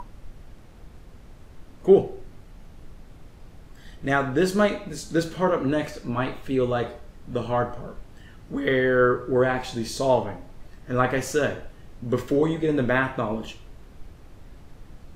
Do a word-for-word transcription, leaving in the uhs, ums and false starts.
Cool. Now this might this, this part up next might feel like the hard part, where we're actually solving. And like I said, before you get into math knowledge,